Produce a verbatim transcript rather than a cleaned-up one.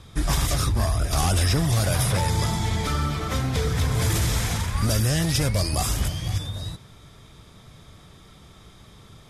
الأخبار على جوهر اف ام. منال جاب الله.